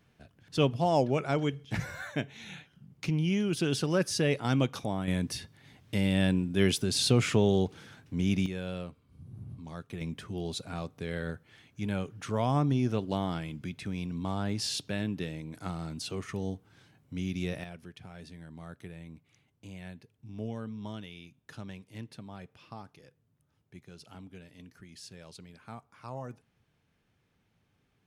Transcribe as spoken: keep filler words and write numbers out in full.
So, Paul, what I would can you so, so let's say I'm a client and there's this social media marketing tools out there. You know, draw me the line between my spending on social media advertising or marketing and more money coming into my pocket because I'm going to increase sales. I mean, how how are th-